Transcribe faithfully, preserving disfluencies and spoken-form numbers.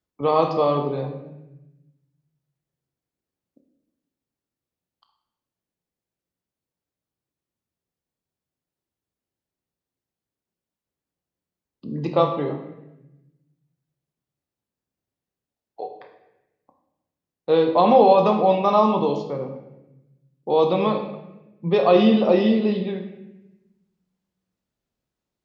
Rahat vardır yani. DiCaprio. O- Evet, ama o adam ondan almadı Oscar'ı. O adamı ve ayı ayıyla ilgili